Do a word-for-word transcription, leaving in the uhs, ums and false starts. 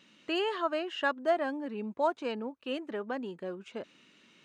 તે હવે શબ્દરંગ રિમ્પોચેનું કેન્દ્ર બની ગયું છે.